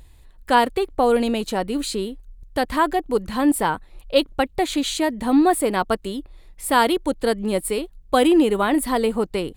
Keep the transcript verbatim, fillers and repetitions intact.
कार्तिक पौर्णिमेच्या दिवशी, तथागत बुद्धांचा एक पट्टशिष्य धम्म सेनापती सारिपुत्रज्ञचे परिनिर्वाण झाले होते.